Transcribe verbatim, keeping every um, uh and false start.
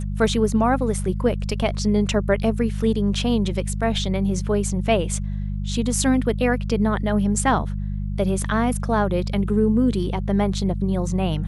for she was marvelously quick to catch and interpret every fleeting change of expression in his voice and face. She discerned what Eric did not know himself, that his eyes clouded and grew moody at the mention of Neil's name.